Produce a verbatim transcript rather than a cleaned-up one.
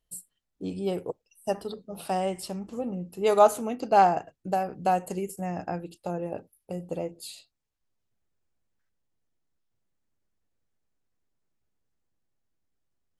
E, e é tudo confete, é muito bonito. E eu gosto muito da, da, da atriz, né, a Victoria Pedretti.